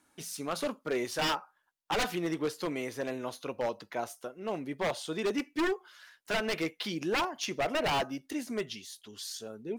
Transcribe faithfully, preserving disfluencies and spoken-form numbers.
sorpresa alla fine di questo mese nel nostro podcast. Non vi posso dire di più, tranne che Killa ci parlerà di Trismegistus,